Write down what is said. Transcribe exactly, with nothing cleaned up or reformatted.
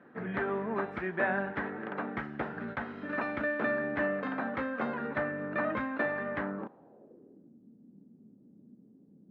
Люблю тебя.